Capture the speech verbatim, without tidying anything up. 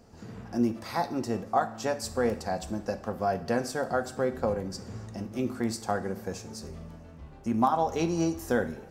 and the patented ArcJet spray attachment that provide denser arc spray coatings and increased target efficiency. The Model eighty-eight thirty